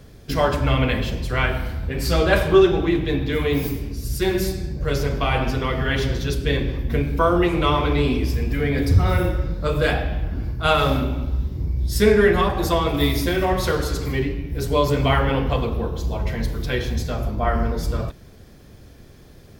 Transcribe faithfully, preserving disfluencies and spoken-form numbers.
charge of nominations, right? And so that's really what we've been doing since President Biden's inauguration, has just been confirming nominees and doing a ton of that. Um, Senator Inhofe is on the Senate Armed Services Committee, as well as Environmental Public Works, a lot of transportation stuff, environmental stuff.